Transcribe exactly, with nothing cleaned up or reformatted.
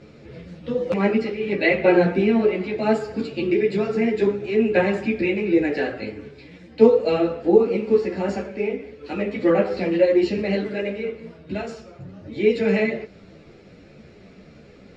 तो मान के चलिए ये बैग बनाती है और इनके पास कुछ इंडिविजुअल्स हैं जो इन बैग्स की ट्रेनिंग लेना चाहते हैं, तो वो इनको सिखा सकते हैं। हम इनकी प्रोडक्ट स्टैंडर्डाइजेशन में हेल्प करेंगे, प्लस ये जो है